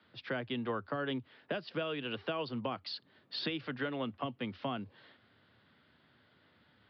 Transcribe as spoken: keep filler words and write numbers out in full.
This track indoor karting, that's valued at a thousand bucks. Safe, adrenaline pumping fun.